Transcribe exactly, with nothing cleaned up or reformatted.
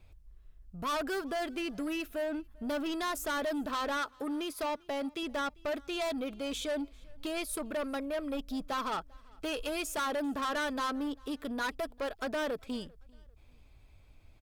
भागवदर दी दूई फिल्म नवीना सारंगधारा उन्नी सौ पैंत्ती दा परतियै निर्देशन के. सुब्रमण्यम ने कीता हा ते एह् सारंगधारा नामी इक नाटक पर अधारत ही।